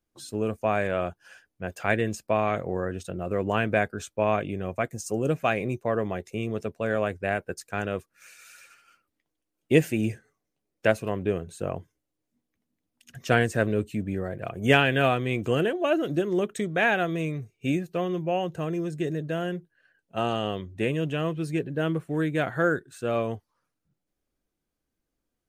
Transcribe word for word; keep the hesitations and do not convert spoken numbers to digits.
solidify a, a tight end spot or just another linebacker spot, you know, if I can solidify any part of my team with a player like that, that's kind of iffy, that's what I'm doing. So Giants have no Q B right now. Yeah, I know. I mean, Glennon wasn't, didn't look too bad. I mean, he's throwing the ball. Tony was getting it done. Um, Daniel Jones was getting it done before he got hurt. So